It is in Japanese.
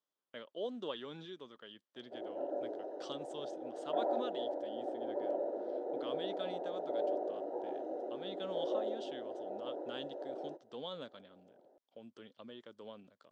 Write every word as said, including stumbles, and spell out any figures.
なんか温度はよんじゅうどとか言ってるけど、なんか乾燥して、まあ、砂漠まで行くと言い過ぎだけど、僕アメリカにいたことがちょっとあって、アメリカのオハイオ州はそうな内陸ほんとど真ん中にあるんだよ。本当にアメリカど真ん中。